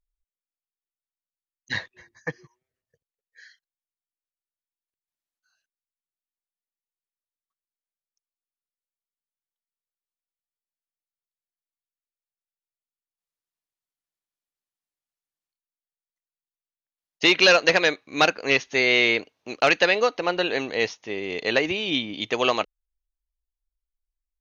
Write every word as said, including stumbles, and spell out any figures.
Sí, claro, déjame, Marco, este, ahorita vengo, te mando el, el- este, el I D y, y te vuelvo a marcar.